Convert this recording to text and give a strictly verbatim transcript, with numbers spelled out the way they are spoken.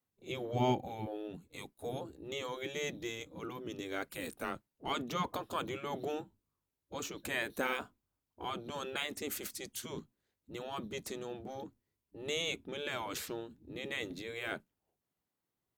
ìwọ̀ oòrùn Èkó ní orílẹ̀-èdè olómìnira kẹta. Ọjọ́ kọkàndínlógún oṣù kẹta ọdún nineteen fifty two ni wọ́n bí Tinubu ní ìpínlẹ̀ Ọ̀ṣun ní Nàìjíríà.